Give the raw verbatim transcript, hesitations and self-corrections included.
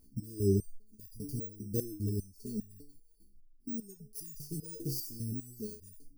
No, I continue boldly and firmly. You look just about the same as ever.